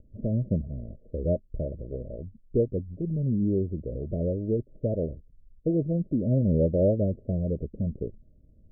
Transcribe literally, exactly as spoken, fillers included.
Falkenhayn, for that part of the world, built a good many years ago by a rich settler, who was once the owner of all that side of the country.